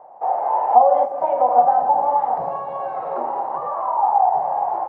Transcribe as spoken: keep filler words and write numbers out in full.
Hold this table because I move around.